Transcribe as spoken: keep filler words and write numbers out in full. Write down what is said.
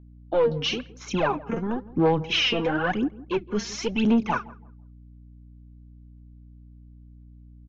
Oggi si aprono nuovi scenari e possibilità.